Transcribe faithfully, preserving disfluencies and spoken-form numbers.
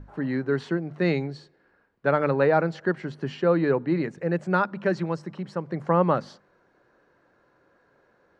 for you. There's certain things that I'm going to lay out in scriptures to show you obedience. And it's not because he wants to keep something from us.